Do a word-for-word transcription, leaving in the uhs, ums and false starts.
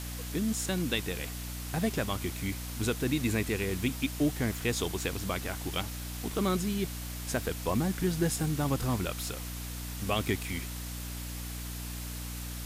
une scène d'intérêt. Avec la Banque Q, vous obtenez des intérêts élevés et aucun frais sur vos services bancaires courants. Autrement dit, ça fait pas mal plus de scènes dans votre enveloppe, ça. Banque Q.